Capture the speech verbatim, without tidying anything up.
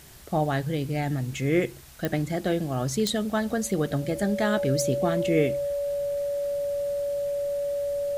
破壞佢哋嘅民主。佢並且對俄羅斯相關軍事活動嘅增加表示關注。